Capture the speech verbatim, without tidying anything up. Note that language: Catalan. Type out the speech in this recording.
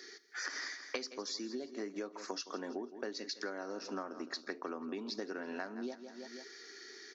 És possible que el lloc fos conegut pels exploradors nòrdics precolombins de Groenlàndia.